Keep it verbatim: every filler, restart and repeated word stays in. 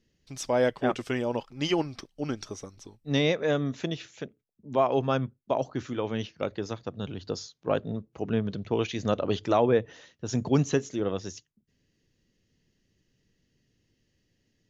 Eine Zweierquote ja. finde ich auch noch nie un- uninteressant. So. Nee, ähm, finde ich, find, war auch mein Bauchgefühl, auch wenn ich gerade gesagt habe, natürlich, dass Brighton Probleme mit dem Tore-Schießen hat, aber ich glaube, das sind grundsätzlich, oder was ist